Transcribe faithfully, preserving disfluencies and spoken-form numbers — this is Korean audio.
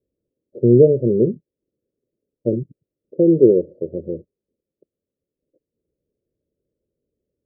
공경선님? 전 처음 들어봤어, 사실.